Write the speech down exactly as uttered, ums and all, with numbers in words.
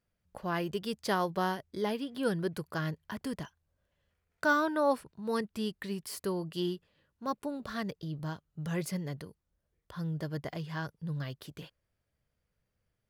ꯈ꯭ꯋꯥꯏꯗꯒꯤ ꯆꯥꯎꯕ ꯂꯥꯏꯔꯤꯛ ꯌꯣꯟꯕ ꯗꯨꯀꯥꯟ ꯑꯗꯨꯗ "ꯀꯥꯎꯟꯠ ꯑꯣꯐ ꯃꯣꯟꯇꯤ ꯀ꯭ꯔꯤꯁꯇꯣ"ꯒꯤ ꯃꯄꯨꯡ ꯐꯥꯅ ꯏꯕ ꯚꯔꯖꯟ ꯑꯗꯨ ꯐꯪꯗꯕꯗ ꯑꯩꯍꯥꯛ ꯅꯨꯡꯉꯥꯏꯈꯤꯗꯦ ꯫